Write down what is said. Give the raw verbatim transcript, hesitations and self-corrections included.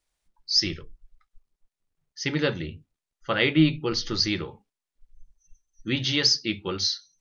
zero. Similarly, for I D equals to zero, V G S equals